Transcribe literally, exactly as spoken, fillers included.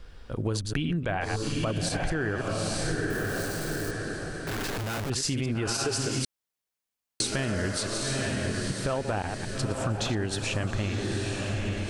was beaten back by the superior, not receiving the assistance. Spaniards fell back to the frontiers of Champagne.